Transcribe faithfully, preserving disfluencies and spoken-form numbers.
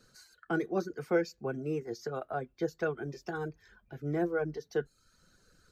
And it wasn't the first one neither, so I just don't understand. I've never understood